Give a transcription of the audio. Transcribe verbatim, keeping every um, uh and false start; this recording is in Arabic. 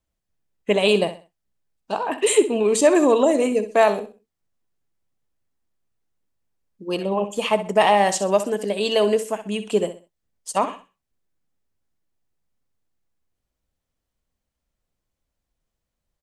في العيلة. صح. مشابه والله ليا فعلا. واللي هو في حد بقى شرفنا في العيلة ونفرح بيه وكده. صح.